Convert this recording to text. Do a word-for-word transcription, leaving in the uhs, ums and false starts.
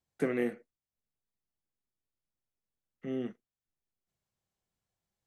من ايه؟ امم